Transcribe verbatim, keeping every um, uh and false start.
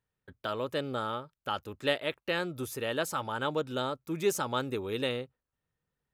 हाडटालो तेन्ना तातूंतल्या एकट्यान दुसऱ्याल्या सामानाबदला तुजें सामान देंवयलें.